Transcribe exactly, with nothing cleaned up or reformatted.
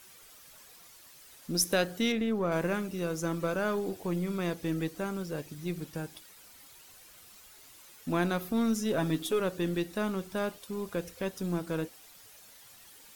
Mstatili wa rangi ya zambarau uko nyuma ya pembe tano za kijivu tatu. Mwanafunzi amechora pembe tano tatu katikati mwa karatasi.